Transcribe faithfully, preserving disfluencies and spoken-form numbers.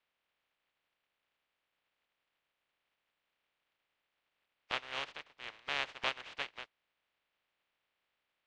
Unrealistic would be a massive understatement.